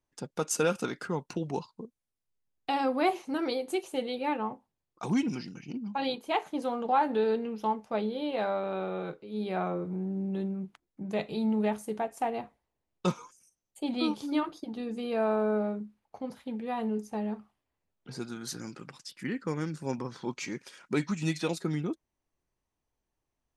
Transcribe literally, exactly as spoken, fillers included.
T'as pas de salaire, t'avais que un pourboire, quoi. Euh, ouais, non, mais tu sais que c'est légal, hein. Ah oui, non, mais j'imagine, hein. Enfin, les théâtres, ils ont le droit de nous employer euh, et euh, ne nous, ver- ils nous versaient pas de salaire. C'est les clients qui devaient euh, contribuer à notre salaire. Mais ça devait- c'est un peu particulier quand même. Enfin, bah, ok. Bah écoute, une expérience comme une autre.